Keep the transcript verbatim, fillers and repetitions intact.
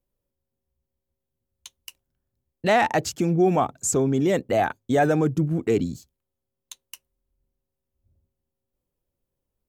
Ɗaya a cikin goma sau miliyan ɗaya ya zama dubu ɗari.